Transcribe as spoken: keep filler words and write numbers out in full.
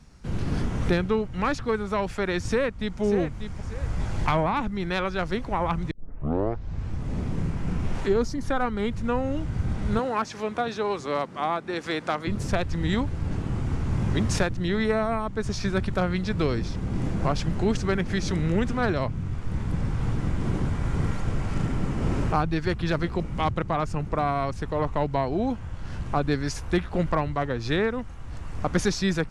Tendo mais coisas a oferecer, tipo, Cê, tipo alarme, né? Ela já vem com alarme de... Eu sinceramente não, não acho vantajoso. A A D V tá vinte e sete mil vinte e sete mil e a P C X aqui tá vinte e dois. Eu acho um custo-benefício muito melhor. A A D V aqui já vem com a preparação para você colocar o baú. A A D V você tem que comprar um bagageiro. A P C X aqui